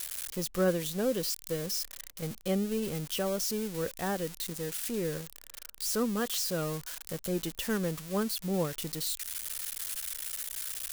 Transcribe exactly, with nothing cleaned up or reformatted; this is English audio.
His brothers noticed this, and envy and jealousy were added to their fear, so much so that they determined once more to destroy